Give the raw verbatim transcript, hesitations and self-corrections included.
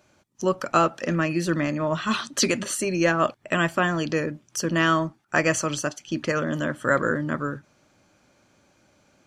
look up in my user manual how to get the C D out, and I finally did. So now I guess I'll just have to keep Taylor in there forever and never